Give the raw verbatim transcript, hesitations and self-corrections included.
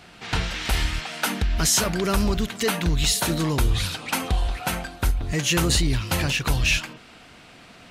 Assapurammo tutte e due questo dolore e gelosia che ci coscia.